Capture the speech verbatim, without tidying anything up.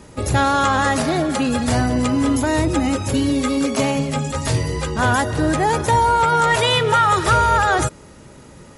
काल विलंबन कीजय आतुर